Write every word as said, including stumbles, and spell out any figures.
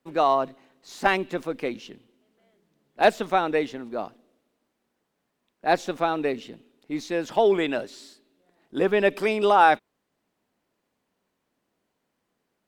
of God, sanctification. That's the foundation of God. That's the foundation. He says holiness, living a clean life.